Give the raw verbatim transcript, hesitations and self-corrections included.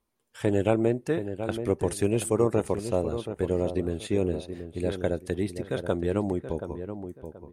Generalmente, Generalmente las proporciones fueron las proporciones reforzadas, fueron reforzadas, pero las dimensiones, pero las dimensiones y las características cambiaron muy poco. Cambiaron muy poco.